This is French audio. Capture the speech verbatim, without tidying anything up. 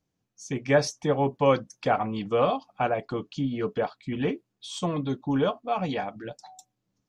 Ces gastéropodes carnivores à la coquille operculée sont de couleur variable.